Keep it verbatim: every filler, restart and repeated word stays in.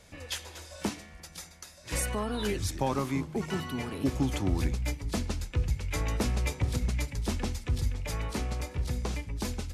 Sporovi, Sporovi u kulturi. U kulturi.